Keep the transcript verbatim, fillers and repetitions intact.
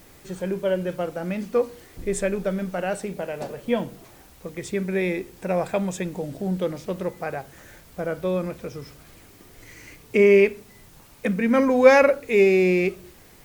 de salud para el departamento es salud también para A S E y para la región, porque siempre trabajamos en conjunto nosotros para, para todos nuestros usuarios. Eh, en primer lugar, eh,